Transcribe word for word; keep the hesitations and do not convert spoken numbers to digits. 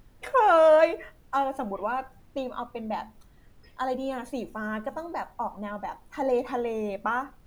เคยเออสมมุติว่าธีมเอาเป็นแบบอะไรดีอะสีฟ้าก็ต้องแบบออกแนวแบบทะเลทะเลปะ